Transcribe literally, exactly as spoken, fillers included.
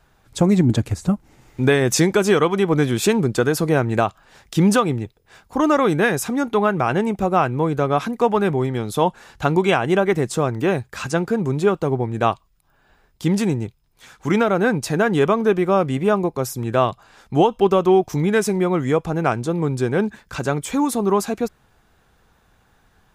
정의진 문자캐스터. 네, 지금까지 여러분이 보내주신 문자들 소개합니다. 김정임님, 코로나로 인해 삼 년 동안 많은 인파가 안 모이다가 한꺼번에 모이면서 당국이 안일하게 대처한 게 가장 큰 문제였다고 봅니다. 김진희님, 우리나라는 재난 예방 대비가 미비한 것 같습니다. 무엇보다도 국민의 생명을 위협하는 안전 문제는 가장 최우선으로 살폈습니다.